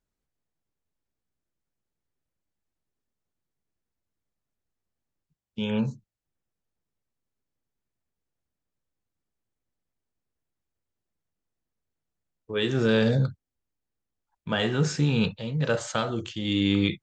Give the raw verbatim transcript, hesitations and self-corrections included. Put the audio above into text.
Sim. Pois é. Mas assim, é engraçado que